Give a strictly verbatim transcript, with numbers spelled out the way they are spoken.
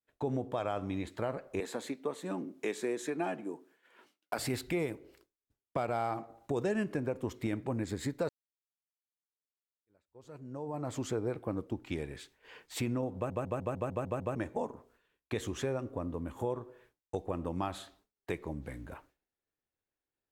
como para administrar esa situación, ese escenario. Así es que para poder entender tus tiempos necesitas que las cosas no van a suceder cuando tú quieres, sino va, va, va, va, va, va, va mejor que sucedan cuando mejor o cuando más te convenga.